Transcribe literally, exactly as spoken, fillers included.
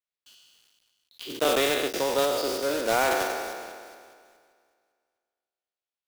E também a questão da sazonalidade.